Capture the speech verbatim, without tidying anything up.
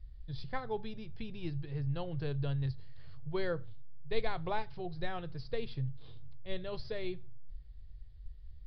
The Chicago P D, P D is, is known to have done this, where they got black folks down at the station, and they'll say,